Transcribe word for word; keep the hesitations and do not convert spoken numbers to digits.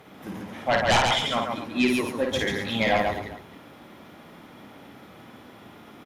the production of the easel pictures in Antarctica.